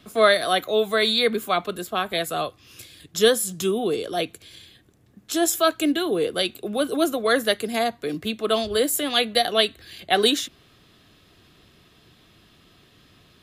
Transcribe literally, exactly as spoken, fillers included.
for like over a year before I put this podcast out. Just do it. Like, just fucking do it. Like, what, what's the worst that can happen? People don't listen like that. Like, at least